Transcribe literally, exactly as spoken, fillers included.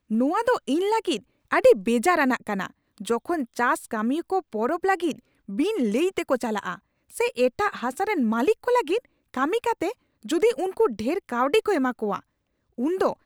ᱱᱚᱶᱟ ᱫᱚ ᱤᱧ ᱞᱟᱹᱜᱤᱫ ᱟᱹᱰᱤ ᱵᱮᱡᱟᱨᱟᱱᱟᱜ ᱠᱟᱱᱟ ᱡᱚᱠᱷᱚᱱ ᱪᱟᱥ ᱠᱟᱹᱢᱤᱭᱟᱹ ᱠᱚ ᱯᱚᱨᱚᱵ ᱞᱟᱹᱜᱤᱫ ᱵᱤᱱ ᱞᱟᱹᱭ ᱛᱮᱠᱚ ᱪᱟᱞᱟᱜᱼᱟ ᱥᱮ ᱮᱴᱟᱜ ᱦᱟᱥᱟ ᱨᱮᱱ ᱢᱟᱹᱞᱤᱠ ᱠᱚ ᱞᱟᱹᱜᱤᱫ ᱠᱟᱹᱢᱤ ᱠᱟᱛᱮ ᱡᱩᱫᱤ ᱩᱱᱠᱩ ᱰᱷᱮᱨ ᱠᱟᱹᱣᱰᱤ ᱠᱚ ᱮᱢᱟ ᱠᱚᱣᱟ ᱾ ᱩᱱᱫᱚ